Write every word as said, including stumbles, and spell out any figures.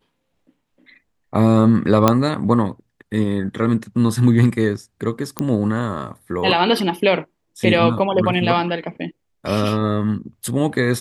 Am, la banda, bueno, eh, realmente no sé muy bien qué es. Creo que es como una La flor. lavanda es una flor, Sí, pero una, ¿cómo le una ponen flor. lavanda al café? Am, supongo que es